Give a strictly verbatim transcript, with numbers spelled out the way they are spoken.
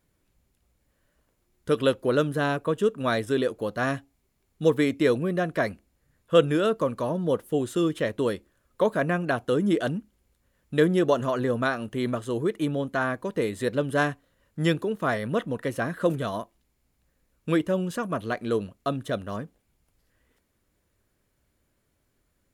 Thực lực của Lâm gia có chút ngoài dữ liệu của ta. Một vị tiểu nguyên đan cảnh, hơn nữa còn có một phù sư trẻ tuổi, có khả năng đạt tới nhị ấn. Nếu như bọn họ liều mạng thì mặc dù huyết y môn ta có thể diệt Lâm gia, nhưng cũng phải mất một cái giá không nhỏ. Ngụy Thông sắc mặt lạnh lùng, âm trầm nói.